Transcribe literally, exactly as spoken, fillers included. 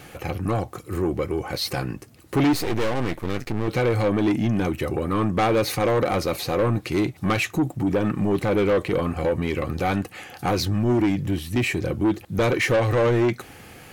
خطرناک روبرو هستند. پلیس ادعا می کند که موتر حامل این نوجوانان بعد از فرار از افسران که مشکوک بودند موتر را که آنها می راندند از موری دزدی شده بود، در شاهراه